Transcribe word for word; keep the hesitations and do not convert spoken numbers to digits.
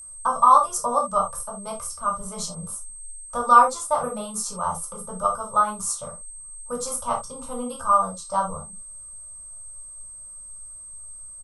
Of all these old books of mixed compositions, the largest that remains to us is the Book of Leinster, which is kept in Trinity College, Dublin.